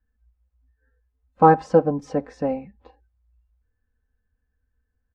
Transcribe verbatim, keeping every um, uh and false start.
five seven six eight.